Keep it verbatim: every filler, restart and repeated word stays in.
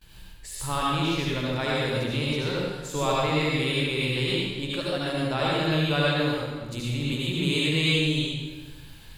स्थानी श्रीलंकाई व्यंजनें च सोआदें दे मेल मेरे लेई इक आनंददाई नमीं गल्ल न जिं'दी मिगी मेद नेईं ही।